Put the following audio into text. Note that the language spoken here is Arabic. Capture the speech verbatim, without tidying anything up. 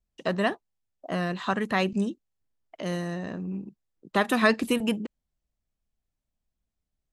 مش قادرة. آه، الحر تعبني. آم، تعبت من حاجات كتير جدا.